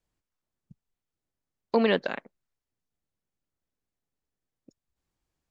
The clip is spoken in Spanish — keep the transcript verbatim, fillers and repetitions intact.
Un minuto.